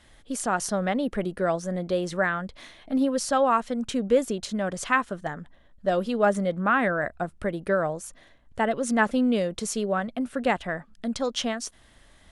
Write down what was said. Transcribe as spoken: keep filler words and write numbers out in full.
He saw so many pretty girls in a day's round, and he was so often too busy to notice half of them, though he was an admirer of pretty girls, that it was nothing new to see one and forget her until chance